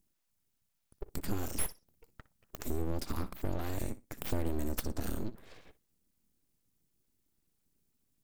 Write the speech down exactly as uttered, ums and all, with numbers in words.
because you will talk for like thirty minutes with them,